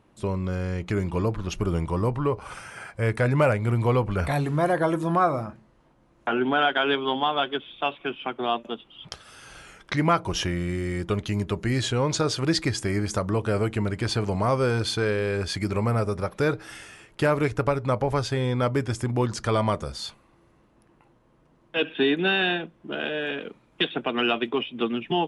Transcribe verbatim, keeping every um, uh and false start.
στον ε, κύριο Νικολόπουλο, τον Σπύρο τον Νικολόπουλο. Ε, καλημέρα κύριο Νικολόπουλε. Καλημέρα, καλή εβδομάδα. Καλημέρα, καλή εβδομάδα και σε εσάς και στους ακροατές σας. Κλιμάκωση των κινητοποιήσεων σας. Βρίσκεστε ήδη στα μπλόκα εδώ και μερικές εβδομάδες, ε, συγκεντρωμένα τα τρακτέρ, και αύριο έχετε πάρει την απόφαση να μπείτε στην πόλη της Καλαμάτας. Έτσι είναι, ε, και σε πανελλαδικό συντονισμό